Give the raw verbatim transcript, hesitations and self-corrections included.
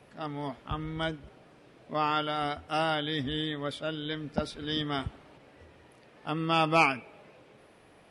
كمحمد وعلى آله وسلم تسليما. أما بعد،